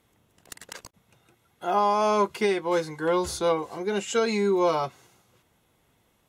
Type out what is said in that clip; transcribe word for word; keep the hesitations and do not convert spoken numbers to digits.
Okay, boys and girls, so I'm going to show you uh,